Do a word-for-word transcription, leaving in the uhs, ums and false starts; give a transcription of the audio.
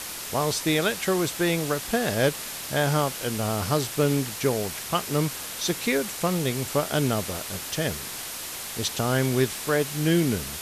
Whilst the Electra was being repaired, Earhart and her husband, George Putnam, secured funding for another attempt, this time with Fred Noonan,